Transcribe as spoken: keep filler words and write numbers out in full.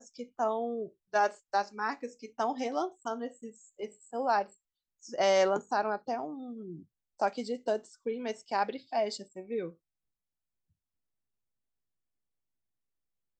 que estão, das, das marcas que estão relançando esses, esses celulares. É, lançaram até um toque de touchscreen, mas que abre e fecha, você viu?